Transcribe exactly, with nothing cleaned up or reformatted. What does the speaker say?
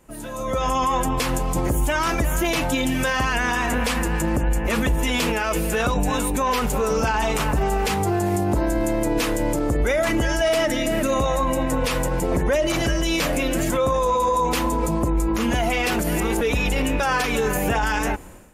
So wrong, this time is taking mine. Everything I felt was gone for life. Ready to let it go, ready to leave control in the hands of fading by your side.